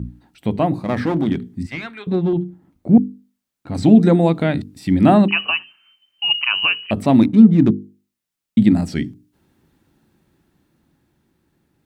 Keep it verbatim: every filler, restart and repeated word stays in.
что там хорошо будет. Землю дадут, ку... козу для молока, семена от самой Индии до наций.